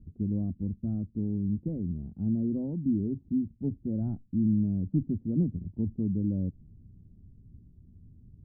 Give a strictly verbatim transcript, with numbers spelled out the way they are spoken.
che lo ha portato in Kenya, a Nairobi, e si sposterà in, successivamente nel corso del